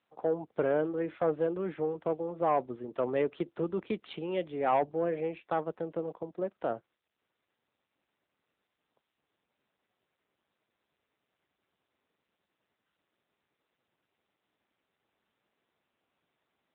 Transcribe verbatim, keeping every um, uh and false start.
comprando e fazendo junto alguns álbuns. Então meio que tudo que tinha de álbum a gente estava tentando completar.